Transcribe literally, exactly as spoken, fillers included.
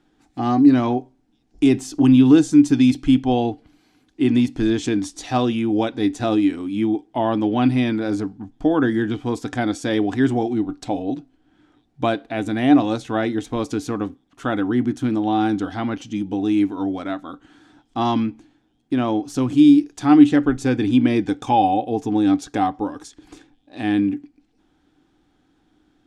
Um, you know, it's when you listen to these people in these positions tell you what they tell you, you are on the one hand, as a reporter, you're just supposed to kind of say, well, here's what we were told. But as an analyst, right, you're supposed to sort of try to read between the lines, or how much do you believe, or whatever. Um, you know, so he, Tommy Shepard said that he made the call ultimately on Scott Brooks. And